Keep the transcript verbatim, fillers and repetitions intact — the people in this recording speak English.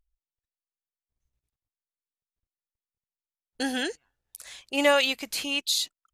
Mhm. You know, you could teach